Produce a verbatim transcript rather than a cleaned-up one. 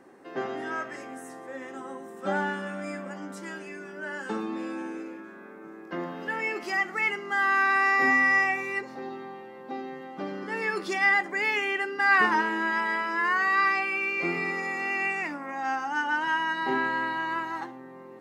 Your biggest fan, I'll follow you until you love me. No, you can't read a mind. No, you can't read a mind.